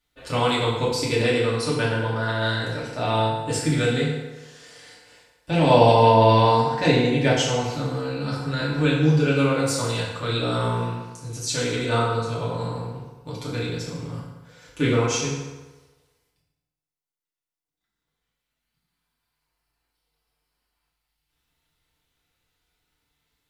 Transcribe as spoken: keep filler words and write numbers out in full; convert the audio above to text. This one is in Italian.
elettronica, un po' psichedelico, non so bene come in realtà descriverli, però carini, mi piacciono molto eh, alcune, pure il mood delle loro canzoni, ecco, il, um, le sensazioni che mi danno sono molto carine secondo me. Tu li conosci?